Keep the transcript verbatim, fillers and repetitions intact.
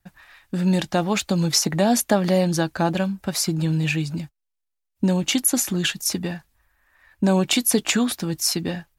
в мир того, что мы всегда оставляем за кадром повседневной жизни. Научиться слышать себя, научиться чувствовать себя,